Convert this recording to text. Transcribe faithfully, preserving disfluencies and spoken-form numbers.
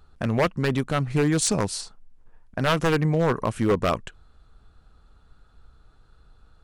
And what made you come here yourselves? And are there any more of you about?"